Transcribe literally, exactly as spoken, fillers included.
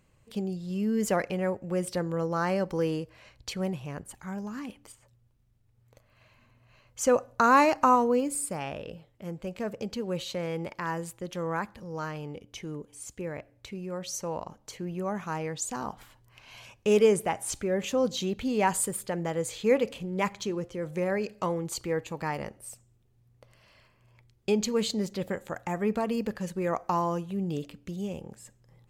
can use our inner wisdom reliably to enhance our lives. So I always say and think of intuition as the direct line to spirit, to your soul, to your higher self. It is that spiritual G P S system that is here to connect you with your very own spiritual guidance. Intuition is different for everybody because we are all unique beings.